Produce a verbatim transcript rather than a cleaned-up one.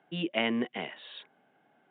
E N S